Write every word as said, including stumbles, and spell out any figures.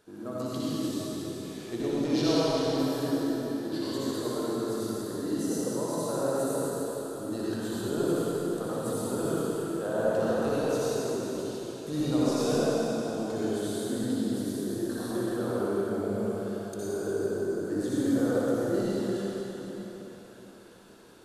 l'Antiquité. Et donc déjà, on chose que quand même dans la société, ça commence par une description d'œuvre, par une description d'œuvre, à caractère de la société. Puis l'ancien, donc celui qui s'est créé par le Vésuve,